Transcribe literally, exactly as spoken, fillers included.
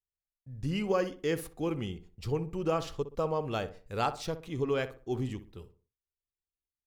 DYF কর্মী ঝন্টু দাস হত্যা মামলায় রাজসাক্ষী হল এক অভিযুক্ত